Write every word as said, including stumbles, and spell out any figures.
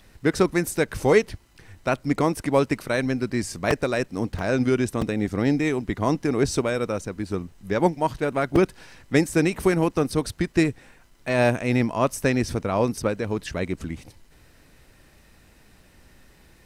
Wie gesagt, wenn es dir gefällt, würde mich ganz gewaltig freuen, wenn du das weiterleiten und teilen würdest an deine Freunde und Bekannte und alles so weiter, dass ein bisschen Werbung gemacht wird, war gut. Wenn es dir nicht gefallen hat, dann sag's bitte äh, einem Arzt deines Vertrauens, weil der hat Schweigepflicht.